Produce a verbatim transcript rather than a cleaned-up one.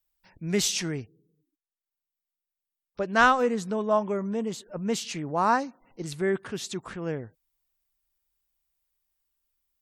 mystery. But now it is no longer a mystery. Why? It is very crystal clear.